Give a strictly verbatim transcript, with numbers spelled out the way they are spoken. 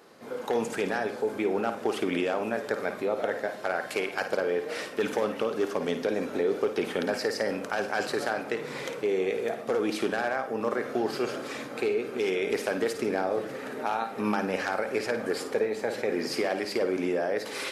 Con FENALCO vio una posibilidad, una alternativa para que, para que a través del Fondo de Fomento al Empleo y Protección al, cesen, al, al Cesante eh, provisionara unos recursos que eh, están destinados a manejar esas destrezas gerenciales y habilidades